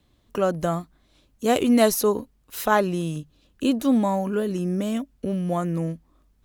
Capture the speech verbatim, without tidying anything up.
Klɔdɔɔ ya une so fali iduma lɔli mɛ umonu